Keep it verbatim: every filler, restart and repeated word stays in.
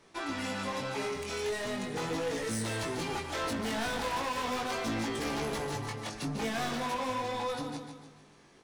Único que quiero es tú, mi amor, tú, mi amor.